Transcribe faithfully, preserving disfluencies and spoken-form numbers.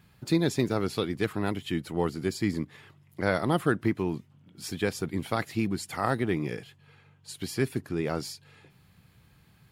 Martinez seems to have a slightly different attitude towards it this season. Uh, and I've heard people suggest that, in fact, he was targeting it specifically as